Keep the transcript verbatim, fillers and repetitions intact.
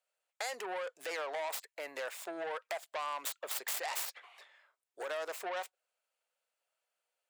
and or they are lost in their four F-bombs of success. What are the four F